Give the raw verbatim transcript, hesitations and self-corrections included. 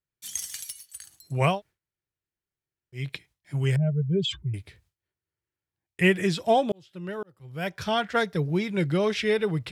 Well, week, and we have it this week. It is almost a miracle. That contract that we negotiated with